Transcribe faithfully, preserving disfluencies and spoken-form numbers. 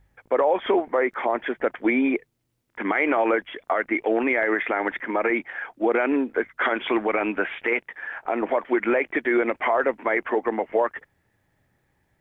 but also very conscious that we, to my knowledge, are the only Irish language committee within the council, within the state. And what we'd like to do, and a part of my programme of work,